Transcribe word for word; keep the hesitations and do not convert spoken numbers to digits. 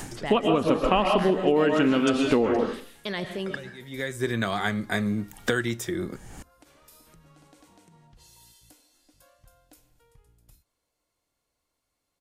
What was the possible origin of this story? And I think, like, if you guys didn't know, I'm I'm thirty-two.